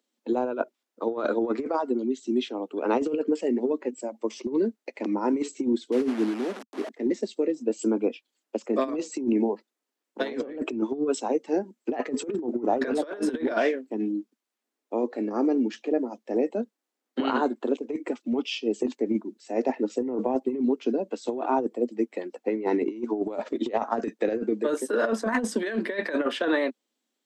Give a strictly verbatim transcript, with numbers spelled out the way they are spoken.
لا لا لا، هو هو جه بعد ما ميسي مشي على طول. انا عايز اقول لك مثلا ان هو كان ساعه برشلونه كان معاه ميسي وسواريز ونيمار. لا، كان لسه سواريز بس ما جاش، بس كان في اه ميسي ونيمار. انا عايز ايوه اقول ايوه لك ان هو ساعتها، لا كان سواريز موجود. عايز كان اقول لك سواريز اول رجع، ماتش ايوه. كان اه كان عمل مشكله مع الثلاثه، امم وقعد الثلاثه دكه في ماتش سيلتا فيجو. ساعتها احنا خسرنا اربعة اتنين الماتش ده، بس هو قعد الثلاثه دكه. انت فاهم يعني ايه هو؟ قعد الثلاثه دكه. بس بس بحس سفيان كده كان روشانه يعني.